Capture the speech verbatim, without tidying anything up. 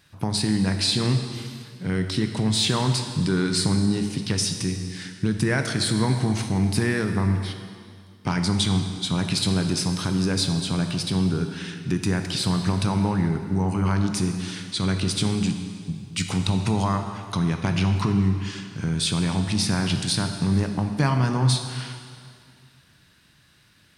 Penser une action euh, qui est consciente de son inefficacité. Le théâtre est souvent confronté, euh, ben, par exemple sur, sur la question de la décentralisation, sur la question de, des théâtres qui sont implantés en banlieue ou en ruralité, sur la question du, du contemporain, quand il n'y a pas de gens connus, euh, sur les remplissages et tout ça. On est en permanence